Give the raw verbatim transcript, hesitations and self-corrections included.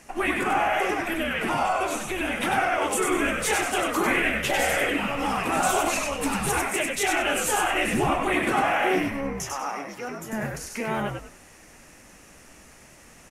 We bang the pause, carol to the chest of queen and king. Tactic genocide is what we bang. Time, your deck's gonna